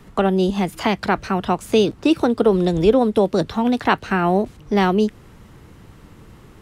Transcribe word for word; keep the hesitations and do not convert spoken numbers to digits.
กรณีแฮชแท็กคลับเฮาส์ท็อกซิกที่คนกลุ่มหนึ่งได้รวมตัวเปิดห้องในคลับเฮาส์แล้วมี